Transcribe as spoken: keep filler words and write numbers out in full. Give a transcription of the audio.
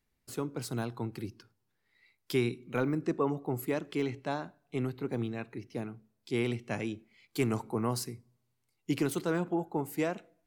relación personal con Cristo, que realmente podemos confiar que Él está en nuestro caminar cristiano, que Él está ahí, que nos conoce y que nosotros también podemos confiar